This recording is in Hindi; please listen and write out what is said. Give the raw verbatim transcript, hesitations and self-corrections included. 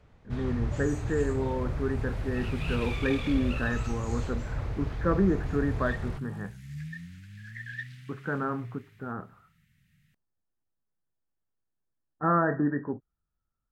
नहीं नहीं, फ्लाइट से वो चोरी करके कुछ, वो फ्लाइट ही गायब हुआ वो सब, उसका भी एक स्टोरी पार्ट उसमें है। उसका नाम कुछ था। हाँ, डीबी कुक।